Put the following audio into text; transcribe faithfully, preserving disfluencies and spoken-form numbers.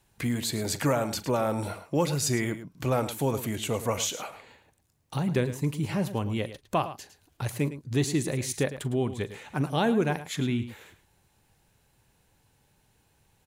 Putin's grand plan. What has he planned for the future of Russia? I don't think he has one yet, but I think this is a step towards it. And I would actually